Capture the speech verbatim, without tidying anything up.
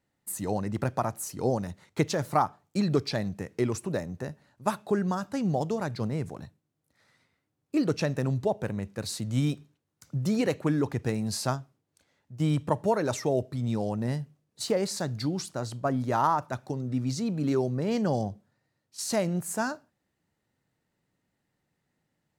di preparazione che c'è fra il docente e lo studente va colmata in modo ragionevole. Il docente non può permettersi di dire quello che pensa, di proporre la sua opinione, sia essa giusta, sbagliata, condivisibile o meno, senza